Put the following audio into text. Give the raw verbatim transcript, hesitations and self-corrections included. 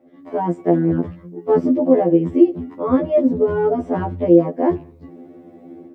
కాస్త పసుపు కూడా వేసి ఆనియన్స్ బాగా సాఫ్ట్ అయ్యాక